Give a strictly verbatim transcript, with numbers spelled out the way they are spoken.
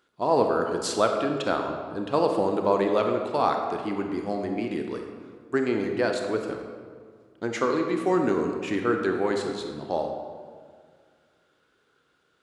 Oliver had slept in town and telephoned about eleven o'clock that he would be home immediately, bringing a guest with him. And shortly before noon, she heard their voices in the hall.